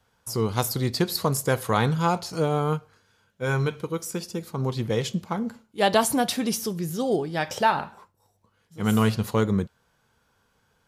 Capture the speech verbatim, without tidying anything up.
So, hast du die Tipps von Steph Reinhardt äh, äh, mit berücksichtigt, von Motivation Punk? Ja, das natürlich sowieso, ja klar. Wir haben ja neulich eine Folge mit